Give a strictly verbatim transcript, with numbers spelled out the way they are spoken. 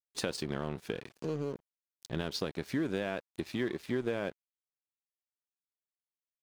testing their own faith. Mm-hmm. And I was like, if you're that, if you're if you're that